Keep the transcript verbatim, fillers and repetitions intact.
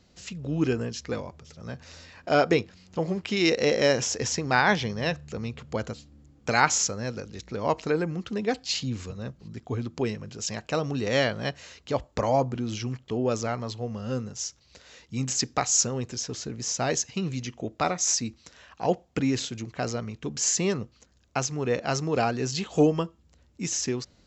figura, né, de Cleópatra, né? Uh, bem, então como que é, é, essa imagem, né, também que o poeta traça, né, de Cleópatra, ela é muito negativa, né, no decorrer do poema, diz assim, aquela mulher, né, que opróbrios juntou as armas romanas e em dissipação entre seus serviçais reivindicou para si, ao preço de um casamento obsceno, as, as muralhas de Roma e seus